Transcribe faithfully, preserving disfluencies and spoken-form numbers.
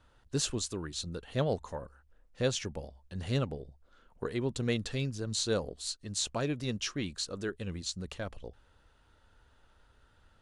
This was the reason that Hamilcar, Hasdrubal, and Hannibal were able to maintain themselves in spite of the intrigues of their enemies in the capital.